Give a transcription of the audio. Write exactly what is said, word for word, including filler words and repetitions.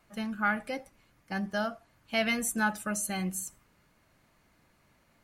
Martin Arquette cantó "Heaven's Not for Saints".